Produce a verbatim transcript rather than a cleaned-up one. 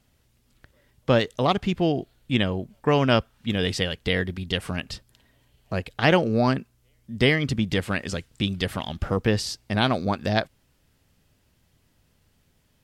But a lot of people, you know, growing up, you know, they say, like, dare to be different. Like, I don't want... Daring to be different is, like, being different on purpose, and I don't want that.